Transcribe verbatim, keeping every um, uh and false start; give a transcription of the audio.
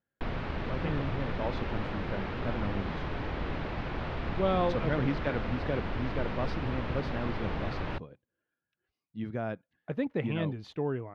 Well, I think it also comes from the fact that Kevin Owens. Well, so apparently okay. he's got a he's got a he's got a busted hand. Plus now he's got a busted foot. You've got. I think the hand know, is storyline.